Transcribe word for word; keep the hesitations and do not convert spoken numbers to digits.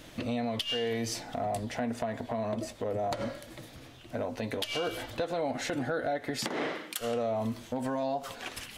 ammo trays. I'm um, trying to find components, but um, I don't think it'll hurt. Definitely won't, shouldn't hurt accuracy, but um, overall,